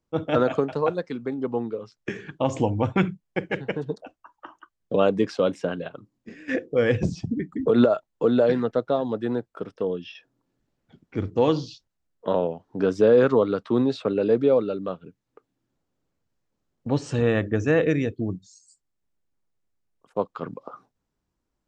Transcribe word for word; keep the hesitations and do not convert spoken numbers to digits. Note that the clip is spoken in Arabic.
انا كنت هقول لك البينج بونج اصلا. اصلا بقى. وهديك سؤال سهل يا عم. ماشي. قول لي قول لي اين تقع مدينة قرطاج؟ قرطاج اه جزائر ولا تونس ولا ليبيا ولا المغرب؟ بص، هي الجزائر يا تونس. فكر بقى.